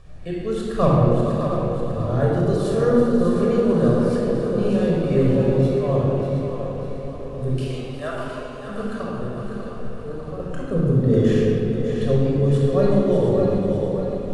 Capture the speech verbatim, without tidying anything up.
It was caused by the service of anyone else any idea what was caused. The king never commented, but took of the dish until he was quite full.